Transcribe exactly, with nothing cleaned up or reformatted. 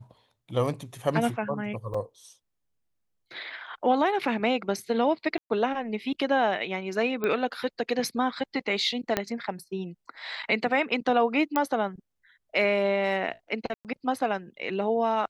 لو انت بتفهمي أنا في الحوار ده فاهماك. فخلاص. والله أنا فاهماك، بس اللي هو الفكرة كلها إن في كده، يعني زي بيقولك خطة كده اسمها خطة عشرين تلاتين خمسين. أنت فاهم؟ أنت لو جيت مثلا، آه، أنت لو جيت مثلا اللي هو